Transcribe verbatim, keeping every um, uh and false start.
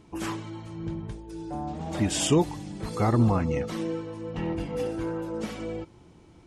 Песок в кармане.